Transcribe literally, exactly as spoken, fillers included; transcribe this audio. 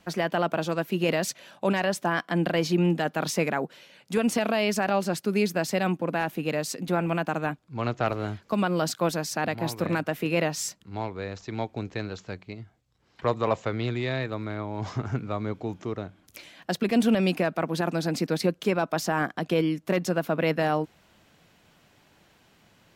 trasllat a la presó de Figueres, on ara està en règim de tercer grau. Joan Serra és ara als estudis de SER Empordà a Figueres. Joan, bona tarda. Bona tarda. Com van les coses ara que has tornat a Figueres? Molt bé, estic molt content d'estar aquí, prop de la família i del meu, de la meva cultura. Explica'ns una mica, per posar-nos en situació, què va passar aquell tretze de febrer del